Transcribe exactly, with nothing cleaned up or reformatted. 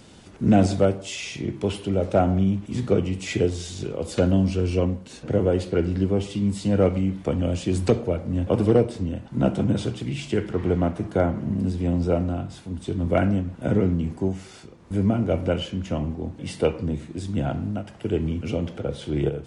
nazwać postulatami i zgodzić się z oceną, że rząd Prawa i Sprawiedliwości nic nie robi, ponieważ jest dokładnie odwrotnie. Natomiast oczywiście problematyka związana z funkcjonowaniem rolników wymaga w dalszym ciągu istotnych zmian, nad którymi rząd pracuje.